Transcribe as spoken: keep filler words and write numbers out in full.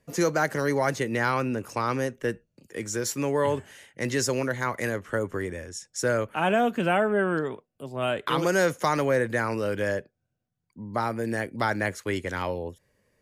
To go back and rewatch it now in the climate that exists in the world, and just I wonder how inappropriate it is. So I know, because I remember like I'm was, gonna find a way to download it by the next by next week, and I will